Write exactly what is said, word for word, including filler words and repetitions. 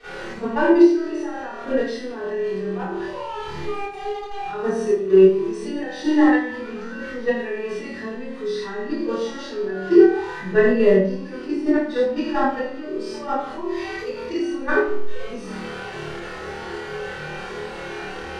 भगवान विष्णु के साथ आपको लक्ष्मी माता की कृपा अवश्य मिलेगी। इससे लक्ष्मी नारायण की विधिवत पूजा करने से घर में खुशहाली और समृद्धि बनी रहती है, क्योंकि सिर्फ जो भी काम करेंगे उसको आपको इकतीस गुना